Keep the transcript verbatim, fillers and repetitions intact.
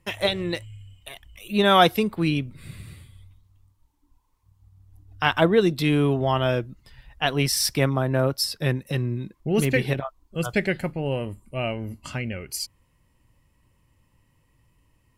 And, you know, I think we, I, I really do want to at least skim my notes and, and well, maybe pick, hit on. Let's pick a couple of uh, high notes.